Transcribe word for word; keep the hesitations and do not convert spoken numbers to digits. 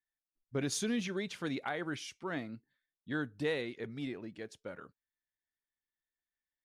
But as soon as you reach for the Irish Spring, your day immediately gets better.